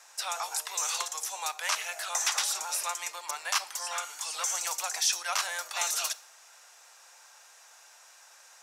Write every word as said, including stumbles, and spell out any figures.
I was pulling hoes before my bank had come. I'm super slimy, but my neck on piranha. Pull up on your block and shoot out the Impala.